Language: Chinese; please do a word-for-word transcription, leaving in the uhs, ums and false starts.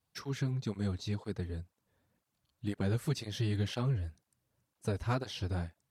出生就没有机会的人。李白的父亲是一个商人，在他的时代，